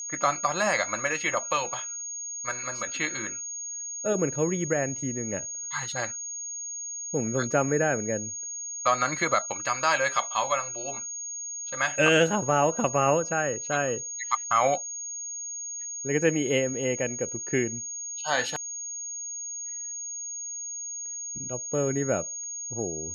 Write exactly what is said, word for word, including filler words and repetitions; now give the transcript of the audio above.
คือตอนตอนแรกอ่ะมันไม่ได้ชื่อด็อปเปิลป่ะมันมันเหมือนชื่ออื่นเออเหมือนเขารีแบรนด์ทีหนึ่งอ่ะใช่ใช่ผมผมจำไม่ได้เหมือนกันตอนนั้นคือแบบผมจำได้เลยขับเฮากำลังบูมใช่ไหมเออขับขับเฮาขับเฮาใช่ใช่ขับเฮาแล้วก็จะมี เอ เอ็ม เอ กันเกือบทุกคืนใช่ใช่ด็อปเปิลนี่แบบโอ้โห